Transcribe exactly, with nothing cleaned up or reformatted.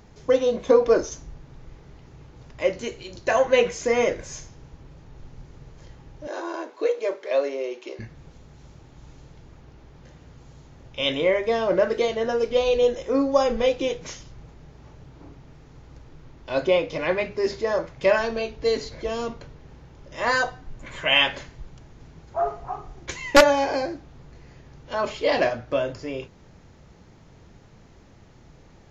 Friggin' Koopas. It, it don't make sense. Ah, quit your belly aching. And here we go. Another gain, another gain, and ooh, I make it. Okay, can I make this jump? Can I make this jump? Ow, crap. Oh, shut up, Bugsy.